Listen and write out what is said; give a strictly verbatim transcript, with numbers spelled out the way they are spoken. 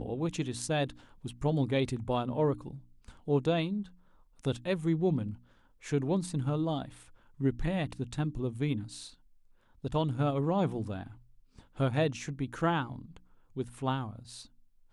or which it is said was promulgated by an oracle, ordained that every woman should once in her life repair to the temple of Venus, that on her arrival there her head should be crowned with flowers,